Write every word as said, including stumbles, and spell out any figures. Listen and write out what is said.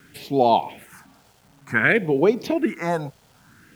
sloth. Okay, but wait till the end.